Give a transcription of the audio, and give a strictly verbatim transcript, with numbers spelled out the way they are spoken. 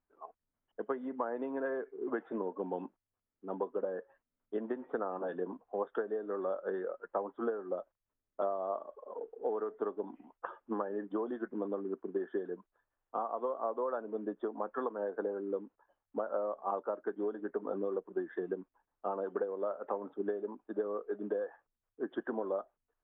ഇപ്പൊ ഈ മൈനിങ്ങിനെ വെച്ച് നോക്കുമ്പം നമുക്കിടെ ഇന്ത്യൻസിനാണേലും ഓസ്ട്രേലിയയിലുള്ള ടൗൺസിലുള്ള ഓരോരുത്തർക്കും മൈനിൽ ജോലി കിട്ടുമെന്നുള്ളൊരു പ്രതീക്ഷയിലും അതോ അതോടനുബന്ധിച്ച് മറ്റുള്ള മേഖലകളിലും ആൾക്കാർക്ക് ജോലി കിട്ടും എന്നുള്ള പ്രതീക്ഷയിലും ആണ് ഇവിടെയുള്ള ടൗൺസിലും ഇത് ഇതിന്റെ ചുറ്റുമുള്ള